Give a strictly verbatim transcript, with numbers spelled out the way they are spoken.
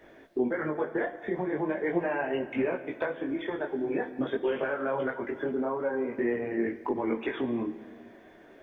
Bomberos no puede esperar, sí, es una, es una entidad que está al servicio de la comunidad. No se puede parar la, la construcción de una obra de, de, como lo que es un,